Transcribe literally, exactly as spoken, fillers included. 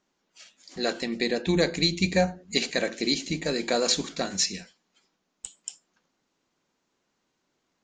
La temperatura crítica es característica de cada sustancia.